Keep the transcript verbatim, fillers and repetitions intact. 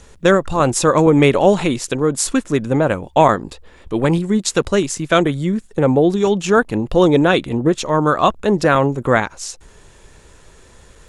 Thereupon Sir Owen made all haste and rode swiftly to the meadow, armed. But when he reached the place he found a youth in a mouldy old jerkin pulling a knight in rich armour up and down the grass.